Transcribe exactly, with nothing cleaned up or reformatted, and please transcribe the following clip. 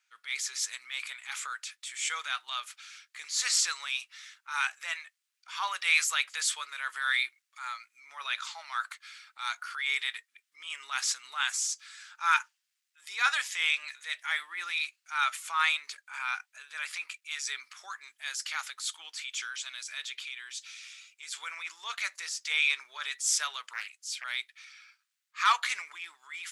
basis and make an effort to show that love consistently, uh, then holidays like this one that are very um, more like Hallmark uh, created mean less and less. Uh, the other thing that I really uh, find uh, that I think is important as Catholic school teachers and as educators is when we look at this day and what it celebrates, right? How can we